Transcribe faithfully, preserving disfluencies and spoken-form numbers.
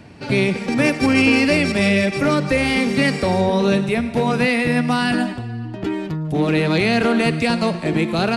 Que me cuide y me protege todo el tiempo del mal. Por el valle roleteando en mi carro.